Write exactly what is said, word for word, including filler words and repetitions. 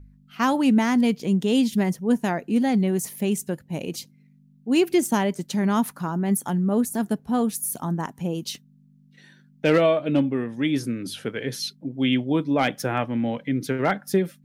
how we manage engagement with our Yle News Facebook page. We've decided to turn off comments on most of the posts on that page. There are a number of reasons for this. We would like to have a more interactive